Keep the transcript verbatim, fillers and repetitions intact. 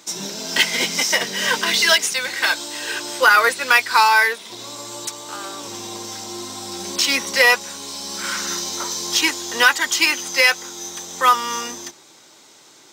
I actually like stupid crap. Flowers in my cars. Um, cheese dip. Cheese, nacho cheese dip from